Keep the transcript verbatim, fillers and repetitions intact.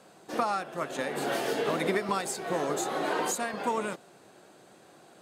Inspired project. I want to give it my support. It's so important.